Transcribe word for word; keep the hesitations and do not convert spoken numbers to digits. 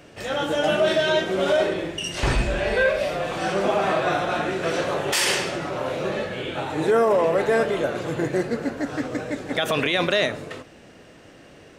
Yo, vete a picar. Que sonríe, hombre.